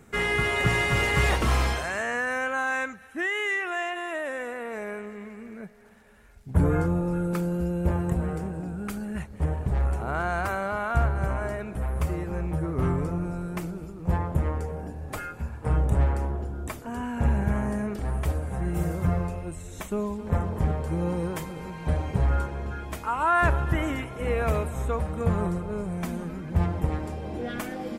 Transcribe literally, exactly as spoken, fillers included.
And I'm feeling good. I'm feeling good. I feel so good. I feel so good.